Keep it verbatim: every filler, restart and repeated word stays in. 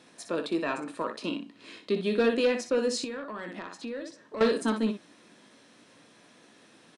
Expo two thousand fourteen. Did you go to the Expo this year or in past years, or is it something